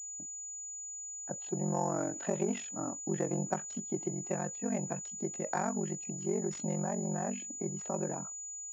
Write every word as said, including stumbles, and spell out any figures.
absolument euh, très riche, hein, où j'avais une partie qui était littérature et une partie qui était art, où j'étudiais le cinéma, l'image et l'histoire de l'art.